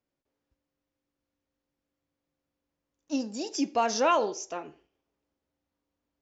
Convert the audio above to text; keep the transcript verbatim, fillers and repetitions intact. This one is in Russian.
идите пожалуйста